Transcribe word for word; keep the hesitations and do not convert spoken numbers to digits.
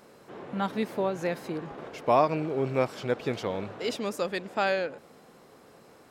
Nach wie vor sehr viel. Sparen und nach Schnäppchen schauen. Ich muss auf jeden Fall